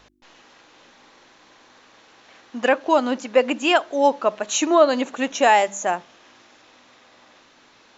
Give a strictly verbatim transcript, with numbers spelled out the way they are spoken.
дракон у тебя где okko почему оно не включается